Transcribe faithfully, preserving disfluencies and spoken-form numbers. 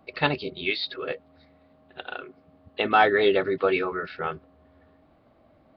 they kind of get used to it. Um, they migrated everybody over from